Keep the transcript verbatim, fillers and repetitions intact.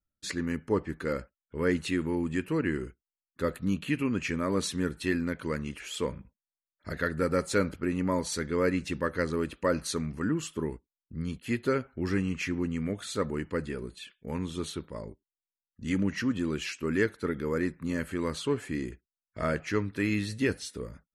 мыслями Попика войти в аудиторию, как Никиту начинало смертельно клонить в сон. А когда доцент принимался говорить и показывать пальцем в люстру, Никита уже ничего не мог с собой поделать. Он засыпал. Ему чудилось, что лектор говорит не о философии, а о чем-то из детства,